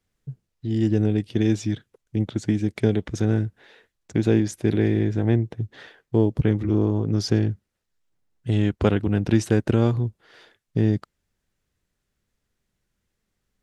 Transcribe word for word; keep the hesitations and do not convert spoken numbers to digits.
y ella no le quiere decir. Incluso dice que no le pasa nada. Entonces ahí usted lee esa mente. O por ejemplo, no sé, eh, para alguna entrevista de trabajo, eh,